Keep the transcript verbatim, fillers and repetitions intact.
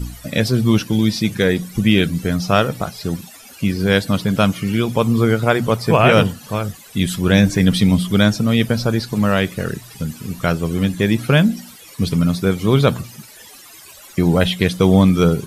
essas duas que o Louis C K podia pensar, pá, se ele quiser, se nós tentarmos fugir, ele pode nos agarrar e pode ser claro, pior. Claro. E o segurança, ainda por cima um segurança, não ia pensar isso com Mariah Carey. Portanto, o caso obviamente que é diferente, mas também não se deve valorizar, porque eu acho que esta onda